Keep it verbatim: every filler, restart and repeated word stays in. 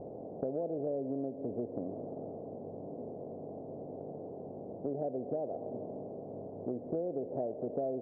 So what is our unique position? We have each other. We share this hope with those